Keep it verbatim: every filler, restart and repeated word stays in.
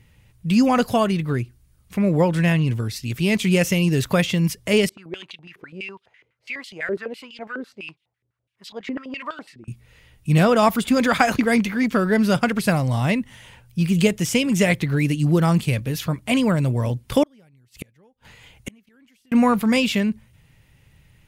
Do you want a quality degree from a world-renowned university? If you answer yes to any of those questions, A S U really could be for you. Seriously, Arizona State University is a legitimate university. You know, it offers two hundred highly ranked degree programs, one hundred percent online. You could get the same exact degree that you would on campus from anywhere in the world, totally on your schedule. And if you're interested in more information,